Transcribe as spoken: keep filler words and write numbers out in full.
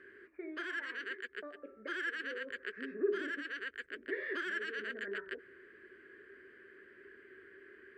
O F W. Hindi naman ako.